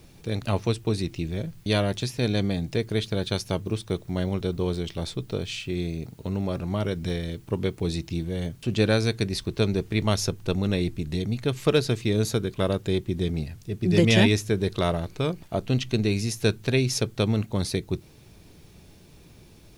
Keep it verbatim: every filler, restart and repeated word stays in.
au fost pozitive, iar aceste elemente, creșterea aceasta bruscă cu mai mult de douăzeci la sută și un număr mare de probe pozitive, sugerează că discutăm de prima săptămână epidemică, fără să fie însă declarată epidemie. Epidemia de este declarată atunci când există trei săptămâni consecutive